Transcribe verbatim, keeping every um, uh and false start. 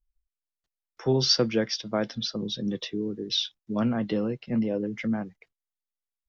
Poole's subjects divide themselves into two orders, one idyllic and the other dramatic.